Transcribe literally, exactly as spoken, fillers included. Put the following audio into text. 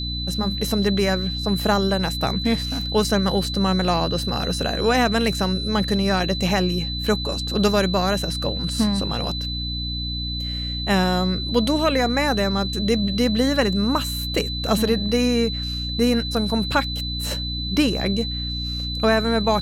Alltså man, liksom det blev som frallor nästan. Och sen med ost och marmelad och smör och sådär. Och även liksom, man kunde göra det till helgfrukost. Och då var det bara så här scones mm. som man åt. Um, och då håller jag med dig om att det, det blir väldigt mastigt. Alltså mm. det, det, det är en sån kompakt deg. Och även med bak